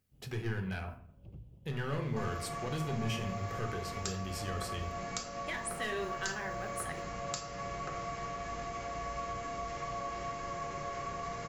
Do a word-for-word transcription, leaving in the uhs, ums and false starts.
To the here and now. In your own words, what is the mission and purpose of the N B C R C? Yeah, so on our website,